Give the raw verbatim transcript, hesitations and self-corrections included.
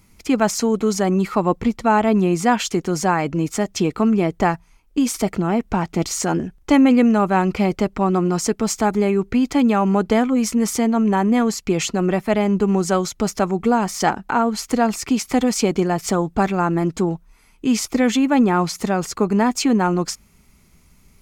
htjeva sudu za njihovo pritvaranje i zaštitu zajednica tijekom ljeta, istaknuo je Patterson. Temeljem nove ankete ponovno se postavljaju pitanja o modelu iznesenom na neuspješnom referendumu za uspostavu glasa australskih starosjedilaca u parlamentu. Istraživanja Australskog nacionalnog